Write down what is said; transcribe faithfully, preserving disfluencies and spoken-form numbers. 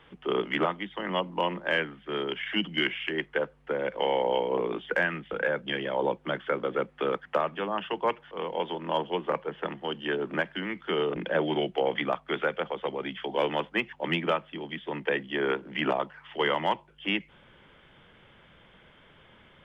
világviszonylatban. Ez sürgőssé tette az ENSZ ernyője alatt megszervezett tárgyalásokat. Azonnal hozzáteszem, hogy nekünk Európa a világ közepe, ha szabad így fogalmazni. A migráció viszont egy világ folyamat. Két